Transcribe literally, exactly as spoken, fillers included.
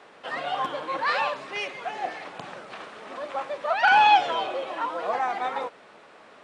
Ahora, Pablo.